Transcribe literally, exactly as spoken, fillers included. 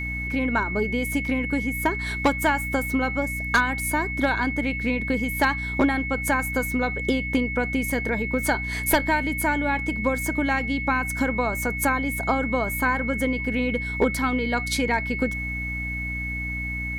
ऋणमा वैदेशिक ऋणको हिस्सा पचास दशमलव आठ सात र आन्तरिक ऋणको हिस्सा उनापचास दशमलव एक तीन प्रतिशत रहेको छ। सरकारले चालू आर्थिक वर्षको लागि पाँच खर्ब सत्तालिस अर्ब सार्वजनिक ऋण उठाउने लक्ष्य राखेको